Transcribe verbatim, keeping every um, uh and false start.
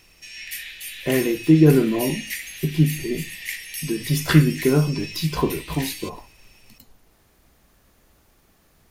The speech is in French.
Elle est également équipée de distributeurs de titres de transport.